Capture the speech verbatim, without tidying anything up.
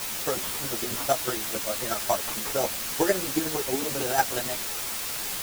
for you know, the sufferings of, uh, in our hearts. And so we're going to be dealing with a little bit of that for the next